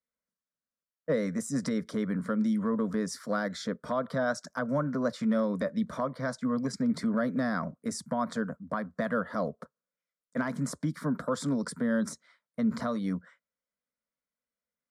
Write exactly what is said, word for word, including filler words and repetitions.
Hey, this is Dave Cabin from the RotoViz flagship podcast. I wanted to let you know that the podcast you are listening to right now is sponsored by BetterHelp. And I can speak from personal experience and tell you